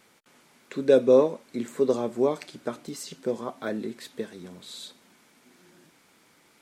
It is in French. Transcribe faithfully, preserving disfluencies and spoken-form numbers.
Tout d'abord, il faudra voir qui participera à l'expérience.